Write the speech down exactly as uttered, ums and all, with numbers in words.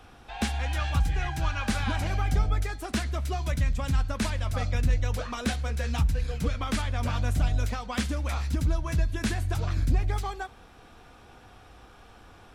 And yo, I still wanna back. Now here I go again to take the flow again. Try not to bite. I fake a nigga with my left and then I with my right. I'm out of sight. Look how I do it. You blew it if you dissed up. Nigga on the